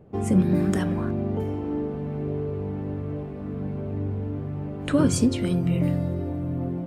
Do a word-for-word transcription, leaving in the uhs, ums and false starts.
C'est mon monde à moi. Toi aussi tu as une bulle.